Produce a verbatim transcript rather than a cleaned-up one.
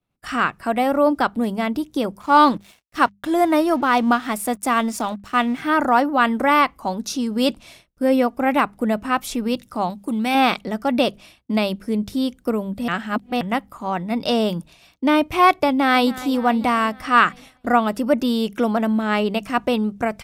ค่ะเขาได้ร่วมกับหน่วยงานที่เกี่ยวข้องขับเคลื่อนนโยบายมหัศจรรย์ สองพันห้าร้อย วันแรกของชีวิตเพื่อยกระดับคุณภาพชีวิตของคุณแม่แล้วก็เด็กในพื้นที่กรุงเทพมหานครนั่นเองนายแพทย์ดนัยทีวันดาค่ะรองอธิบดีกรมอนามัยนะคะเป็นประ